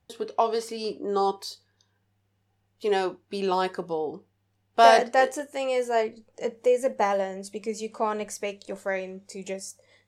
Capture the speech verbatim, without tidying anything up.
would obviously not, you know, be likable. But that, that's the thing is, like, it, there's a balance, because you can't expect your friend to just